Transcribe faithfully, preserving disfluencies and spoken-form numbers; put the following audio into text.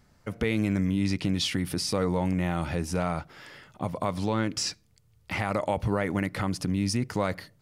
of being in the music industry for so long now has uh, I've I've learnt how to operate when it comes to music. Like